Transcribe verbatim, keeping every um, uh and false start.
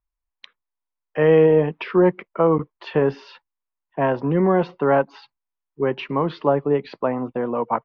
A trichotis has numerous threats, which most likely explains their low population.